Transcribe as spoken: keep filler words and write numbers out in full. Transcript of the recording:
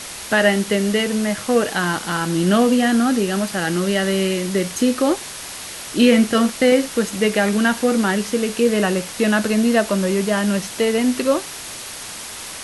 para entender mejor a, a mi novia, ¿no? Digamos, a la novia de, del chico. Y entonces, pues de que de alguna forma a él se le quede la lección aprendida cuando yo ya no esté dentro.